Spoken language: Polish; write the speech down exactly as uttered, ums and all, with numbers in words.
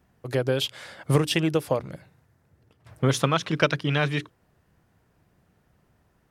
Guedes wrócili do formy. Wiesz, to masz kilka takich nazwisk,